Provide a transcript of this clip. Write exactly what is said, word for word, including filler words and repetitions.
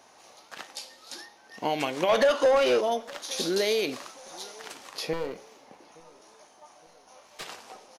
Oh my god, they're going off late. Che.